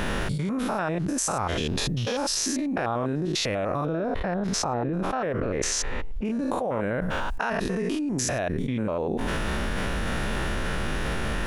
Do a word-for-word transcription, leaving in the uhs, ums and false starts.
You find the sergeant just sitting down in the chair on the left-hand side of the fireplace, in the corner, at the king's head, you know.